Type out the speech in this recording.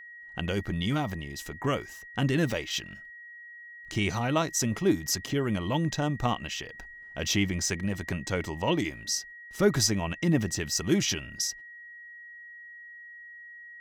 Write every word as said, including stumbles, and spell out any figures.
and open new avenues for growth and innovation. Key highlights include securing a long-term partnership, achieving significant total volumes, focusing on innovative solutions,